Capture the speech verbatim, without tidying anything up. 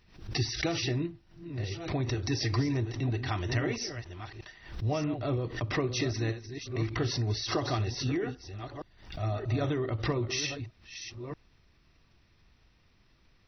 discussion, a point of disagreement in the commentaries. One uh, approach is that a person was struck on his ear. Uh, the other approach